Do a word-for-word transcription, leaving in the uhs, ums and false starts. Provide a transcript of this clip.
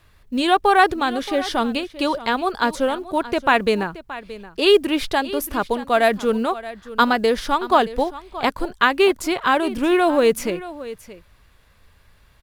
নিরপরাধ মানুষের সঙ্গে কেউ এমন আচরণ করতে পারবে না। এই দৃষ্টান্ত স্থাপন করার জন্য আমাদের সংকল্প এখন আগের চেয়ে আরও দৃঢ় হয়েছে।